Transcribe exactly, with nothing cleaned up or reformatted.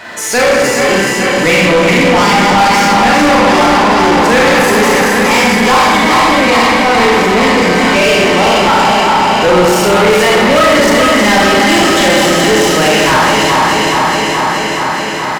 Services, Rainbow Rewind Plus, number one, services, and not copyright limited day. Those stories and words now the future this way.